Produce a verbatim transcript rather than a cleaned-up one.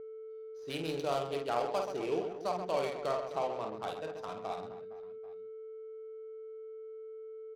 市面上亦有不少針對腳臭問題的產品。